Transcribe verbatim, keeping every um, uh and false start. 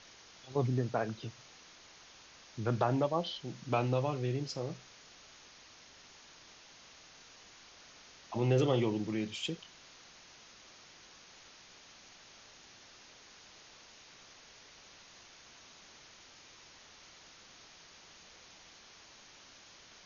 Olabilir belki. Ve bende var. Bende var, vereyim sana. Ama ne zaman yolun buraya düşecek?